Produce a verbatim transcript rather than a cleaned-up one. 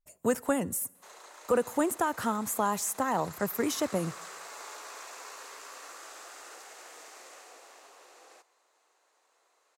with Quince. Go to quince.com slash style for free shipping.